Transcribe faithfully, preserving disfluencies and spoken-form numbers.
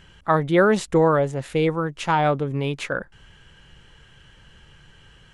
Our dearest Dora is a favorite child of nature.